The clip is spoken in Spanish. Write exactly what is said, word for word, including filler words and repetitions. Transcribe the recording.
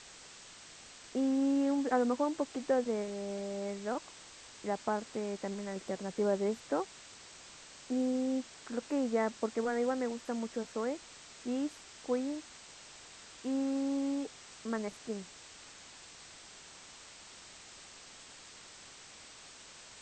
Y un- a lo mejor un poquito de rock, la parte también alternativa de esto. Y creo que ya, porque bueno, igual me gusta mucho Zoe, Kiss, Queen y Maneskin.